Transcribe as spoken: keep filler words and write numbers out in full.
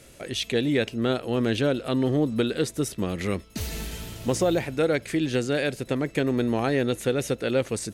إشكالية الماء ومجال النهوض بالاستثمار. مصالح درك في الجزائر تتمكن من معاينة ثلاثة آلاف وستمائة